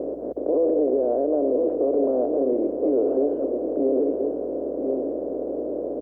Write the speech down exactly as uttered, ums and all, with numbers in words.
Πρόκειται για ένα μυθιστόρημα ενηλικίωσης.